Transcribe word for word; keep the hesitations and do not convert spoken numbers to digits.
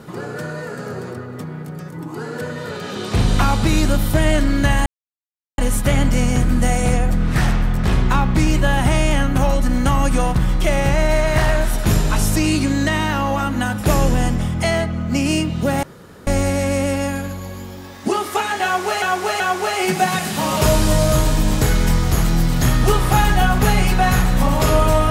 I'll be the friend that is standing there. I'll be the hand holding all your cares. I see you now, I'm not going anywhere. We'll find our way, our way, our way back home.